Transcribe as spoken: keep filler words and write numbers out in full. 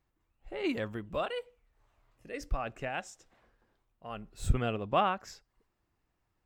Hey everybody! Today's podcast on Swim Out of the Box